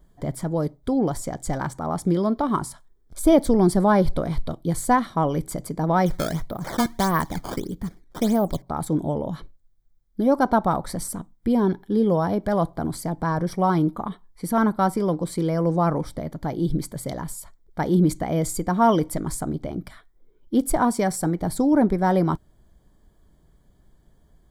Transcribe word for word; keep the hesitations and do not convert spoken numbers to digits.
että sä voit tulla sieltä selästä alas milloin tahansa. Se, että sulla on se vaihtoehto ja sä hallitset sitä vaihtoehtoa, sä päätät siitä, se helpottaa sun oloa. No joka tapauksessa pian Liloa ei pelottanut siellä päädys lainkaan. Siis ainakaan silloin, kun sillä ei ollut varusteita tai ihmistä selässä. Tai ihmistä edes sitä hallitsemassa mitenkään. Itse asiassa mitä suurempi välimatka